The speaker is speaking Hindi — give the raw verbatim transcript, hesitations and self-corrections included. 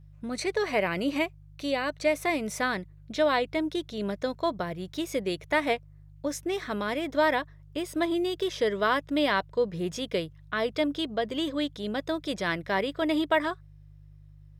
मुझे तो हैरानी है कि आप जैसा इंसान जो आइटम की कीमतों को बारीकी से देखता है, उसने हमारे द्वारा इस महीने की शुरुआत में आपको भेजी गई आइटम की बदली हुई कीमतों की जानकारी को नहीं पढ़ा।